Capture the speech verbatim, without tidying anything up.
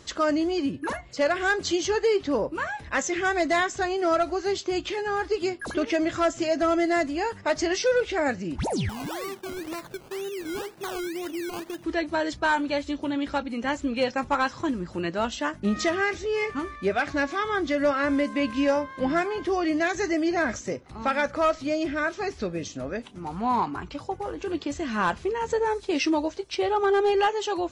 چکانی میری؟ من؟ چرا هم چی شده ای تو؟ من؟ اصلا همه درس ها اینا رو گذاشته کنار دیگه. تو که میخواستی ادامه ندی و چرا شروع کردی؟ کودک بعدش برمیگشتین خونه میخوابیدین تصمیم گرفتم فقط خانمی خونه دار شد. این چه حرفیه؟ ها؟ یه وقت نفهمم جلو عمت بگی ها اون همینطوری نزده میرقصه، فقط کافیه این حرف از تو بشنوه. ماما من که خب حالا جلو کسی حرفی نزدم که شما گفتید چرا منم علتشو گفتم.